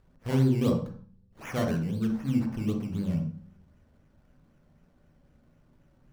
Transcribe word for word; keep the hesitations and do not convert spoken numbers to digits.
Harry looked, shuddered, and refused to look again.